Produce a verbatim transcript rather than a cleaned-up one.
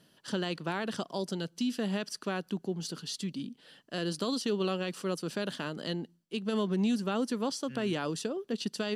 gelijkwaardige alternatieven hebt qua toekomstige studie. Uh, dus dat is heel belangrijk voordat we verder gaan. En ik ben wel benieuwd, Wouter, was dat mm. bij jou zo? Dat je twijfelde